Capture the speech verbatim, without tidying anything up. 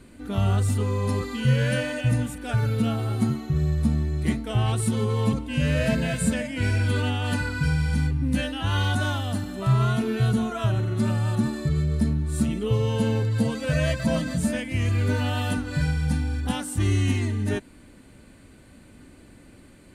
caso tiene buscarla? ¿Qué caso tiene seguirla? De nada vale adorarla si no podré conseguirla así de